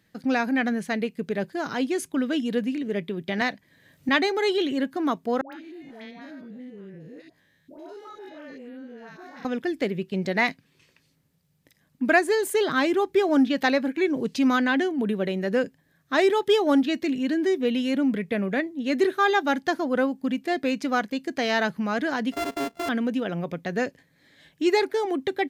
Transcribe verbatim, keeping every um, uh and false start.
வருடங்களாக நடந்த சண்டைக்கு பிறகு ஐஎஸ் குழுவை இறுதியில் விரட்டிவிட்டனர். நடைமுறையில் இருக்கும் அப்போராட்டங்கள் தெரிவிக்கின்றன. பிரசல்ஸில் ஐரோப்பிய ஒன்றிய தலைவர்களின் உச்சி மாநாடு முடிவடைந்தது. ஐரோப்பிய ஒன்றியத்தில் இருந்து வெளியேறும் பிரிட்டனுடன் எதிர்கால வர்த்தக உறவு குறித்த பேச்சுவார்த்தைக்கு தயாராகுமாறு அதிகாரிகளுக்கு அனுமதி வழங்கப்பட்டது. இதற்கு முட்டுக்கட்டை